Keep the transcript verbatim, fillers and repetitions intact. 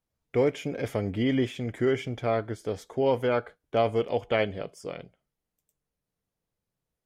Deutschen Evangelischen Kirchentages das Chorwerk "Da wird auch dein Herz sein".